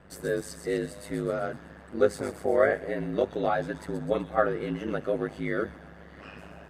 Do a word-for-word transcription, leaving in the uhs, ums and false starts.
This is to uh, listen for it and localize it to one part of the engine, like over here.